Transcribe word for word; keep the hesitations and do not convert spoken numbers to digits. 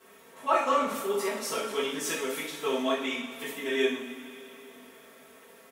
Quite low for forty episodes when you consider a feature film might be fifty million